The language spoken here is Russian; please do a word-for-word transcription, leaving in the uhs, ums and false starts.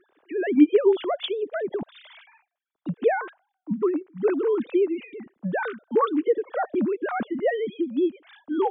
Залетел вообще пальцем. Я бы выбрал следующее. Да, может быть, это как-нибудь наш идеальный сидит, но